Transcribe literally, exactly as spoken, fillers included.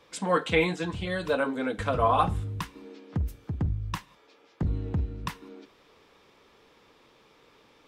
There's more canes in here that I'm gonna cut off.